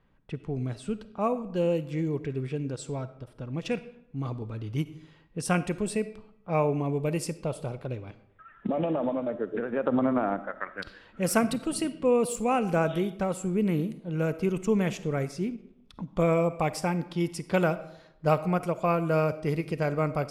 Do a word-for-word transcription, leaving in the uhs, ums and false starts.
ټیپو محسود او د جیو ټلویزیون د سوات دفتر مشر محبوب علي دي. احسان ټیپو صاحب او محبوب علي صاحب تاسو ته هرکلی وایم. مننه مننه کاکړ زیاته مننه کاکړ صاحب. احسان ټیپو صاحب سوال دا دی تاسو وینئ له تیرو څو میاشتو راهیسې په پاکستان کې چې کله د حکومت لخوا له تحریک طالبان پاکستان